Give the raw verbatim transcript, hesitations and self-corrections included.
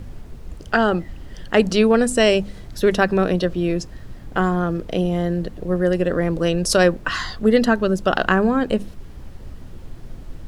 Um, I do want to say, because we were talking about interviews, um, and we're really good at rambling. So I, we didn't talk about this, but I want if